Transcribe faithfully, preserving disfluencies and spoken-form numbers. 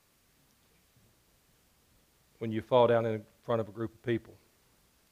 when you fall down in front of a group of people.